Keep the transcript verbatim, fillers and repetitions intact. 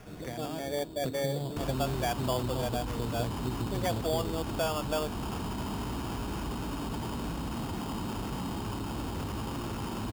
मेरे मेरे मेरे पास लैपटॉप वगैरह मिलता है, तो क्या फ़ोन में उतना मतलब